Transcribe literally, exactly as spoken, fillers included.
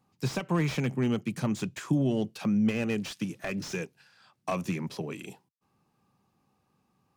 The separation agreement becomes a tool to manage the exit of the employee.